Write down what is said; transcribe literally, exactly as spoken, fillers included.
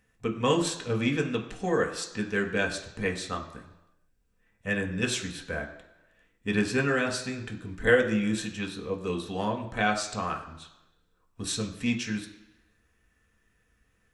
But most of even the poorest did their best to pay something. And in this respect, it is interesting to compare the usages of those long past times with some features